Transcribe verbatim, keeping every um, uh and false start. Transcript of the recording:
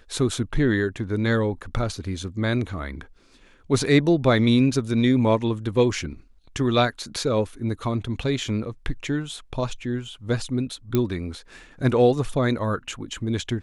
so superior to the narrow capacities of mankind, was able by means of the new model of devotion to relax itself in the contemplation of pictures, postures, vestments, buildings, and all the fine arts which minister